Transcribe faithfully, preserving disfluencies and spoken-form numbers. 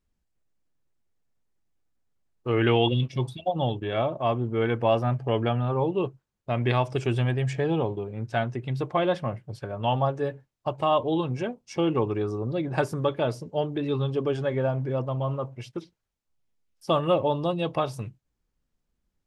Öyle olan çok zaman oldu ya. Abi böyle bazen problemler oldu. Ben bir hafta çözemediğim şeyler oldu. İnternette kimse paylaşmamış mesela. Normalde hata olunca şöyle olur yazılımda. Gidersin bakarsın on bir yıl önce başına gelen bir adam anlatmıştır. Sonra ondan yaparsın.